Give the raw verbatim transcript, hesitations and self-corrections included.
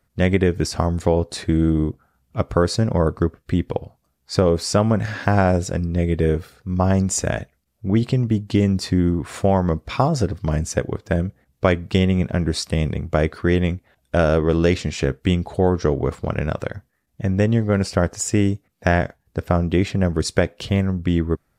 negative is harmful to a person or a group of people. So if someone has a negative mindset, we can begin to form a positive mindset with them by gaining an understanding, by creating a relationship, being cordial with one another. And then you're going to start to see that the foundation of respect can be re-